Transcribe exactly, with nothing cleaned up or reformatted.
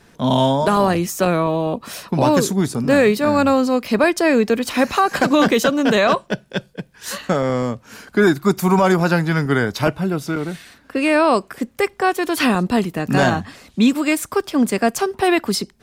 어. 나와 있어요. 그럼 맞게 어, 쓰고 있었네. 네, 이정영 네. 아나운서 개발자의 의도를 잘 파악하고 계셨는데요. 어, 그래, 그 두루마리 화장지는 그래 잘 팔렸어요, 그래? 그게요, 그때까지도 잘 안 팔리다가 네. 미국의 스콧 형제가 천팔백구십